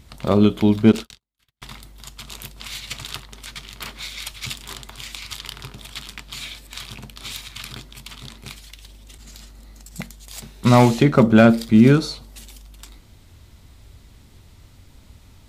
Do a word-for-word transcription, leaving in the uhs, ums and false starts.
a little bit. Now take a black piece